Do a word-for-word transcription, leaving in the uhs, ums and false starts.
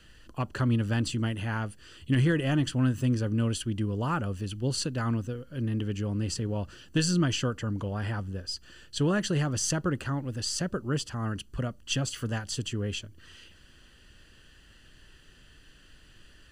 upcoming events you might have. You know, here at Annex, one of the things I've noticed we do a lot of is we'll sit down with a, an individual and they say, well, this is my short-term goal. I have this. So we'll actually have a separate account with a separate risk tolerance put up just for that situation.